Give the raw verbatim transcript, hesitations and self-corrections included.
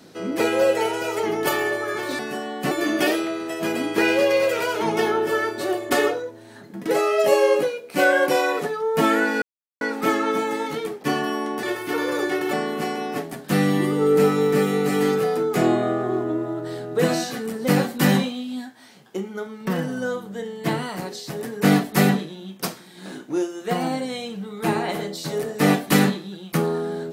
In the middle of the night, she left me. Well, that ain't right, and she left me.